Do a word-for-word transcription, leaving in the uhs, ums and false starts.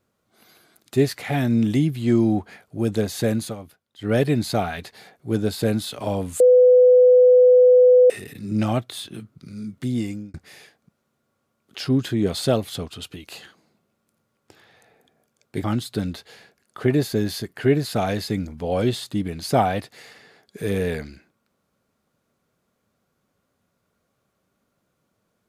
This can leave you with a sense of dread inside, with a sense of not being true to yourself, so to speak. The constant criticis criticizing voice deep inside uh,